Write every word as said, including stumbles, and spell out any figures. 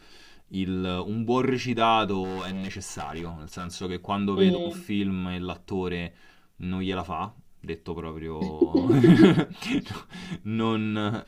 il, un buon recitato è necessario, nel senso che quando vedo un Mm. film e l'attore non gliela fa, detto proprio non,